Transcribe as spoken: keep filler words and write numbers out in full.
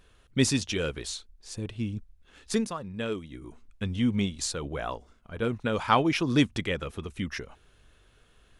"Missus Jervis," said he, "since I know you, and you me so well, I don't know how we shall live together for the future."